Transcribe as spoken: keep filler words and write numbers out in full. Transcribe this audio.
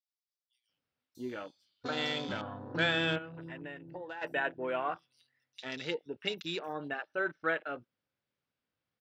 You go bang, dong, bang, and then pull that bad boy off and hit the pinky on that third fret of